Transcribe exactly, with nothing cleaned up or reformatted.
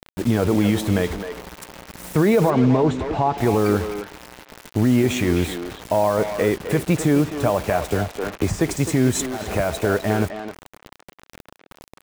you know, that we used to make. Three of our most popular reissues are a fifty-two Telecaster, a sixty-two Stratocaster, and